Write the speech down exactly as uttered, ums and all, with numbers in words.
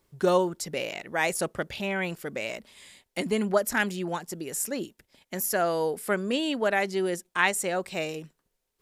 go to bed, right? So preparing for bed. And then what time do you want to be asleep? And so for me, what I do is I say, okay,